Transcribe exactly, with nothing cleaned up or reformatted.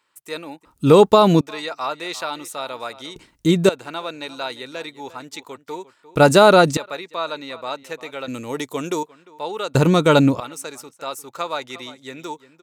ಅಗಸ್ತ್ಯನು ಲೋಪಾಮುದ್ರೆಯ ಆದೇಶಾನುಸಾರವಾಗಿ ಇದ್ದ ಧನವನ್ನೆಲ್ಲ ಎಲ್ಲರಿಗೂ ಹಂಚಿಕೊಟ್ಟು ಪ್ರಜಾರಾಜ್ಯ ಪರಿಪಾಲನೆಯ ಬಾಧ್ಯತೆಗಳನ್ನು ನೋಡಿಕೊಂಡು ಪೌರಧರ್ಮಗಳನ್ನು ಅನುಸರಿಸುತ್ತಾ ಸುಖವಾಗಿರಿ ಎಂದು